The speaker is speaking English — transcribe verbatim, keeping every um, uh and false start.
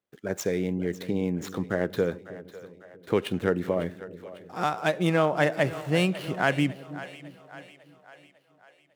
let's say in your teens compared to touching thirty-five? Uh, I, you know, I, I think I'd be